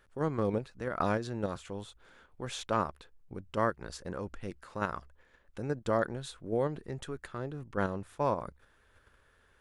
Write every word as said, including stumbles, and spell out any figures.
For a moment their eyes and nostrils were stopped with darkness and opaque cloud. Then the darkness warmed into a kind of brown fog.